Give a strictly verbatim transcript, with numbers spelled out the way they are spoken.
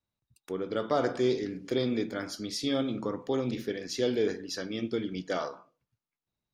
Por otra parte, el tren de transmisión incorpora un diferencial de deslizamiento limitado.